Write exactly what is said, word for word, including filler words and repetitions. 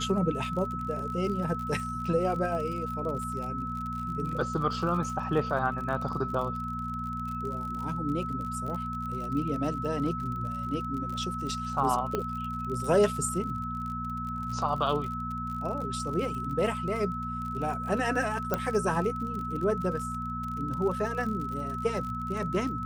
برشلونه بالاحباط تاني هتلاقيها بقى ايه خلاص يعني. بس برشلونه مستحلفه يعني انها تاخد الدوري، ومعاهم نجم بصراحه. يميل يامال ده نجم نجم ما شفتش، صعب وصغير في السن يعني صعب قوي، اه مش طبيعي. امبارح لعب، لا انا انا اكتر حاجه زعلتني الواد ده بس ان هو فعلا تعب تعب جامد